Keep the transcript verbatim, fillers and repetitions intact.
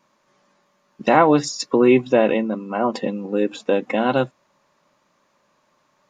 Taoists believe that in the mountain lives the god of